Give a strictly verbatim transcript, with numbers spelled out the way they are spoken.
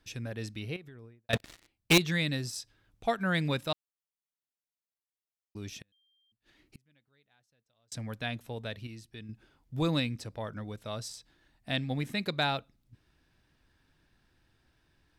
that is behaviorally, that Adrian is partnering with us solution. He's been a great asset to us, and we're thankful that he's been willing to partner with us. And when we think about